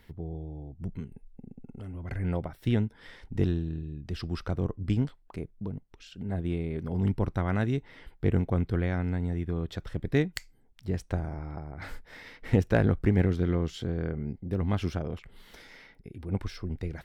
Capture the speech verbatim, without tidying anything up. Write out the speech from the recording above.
una nueva renovación del, de su buscador Bing, que bueno, pues nadie, no, no importaba a nadie, pero en cuanto le han añadido ChatGPT, ya está, está en los primeros de los, eh, de los más usados. Y bueno, pues su integración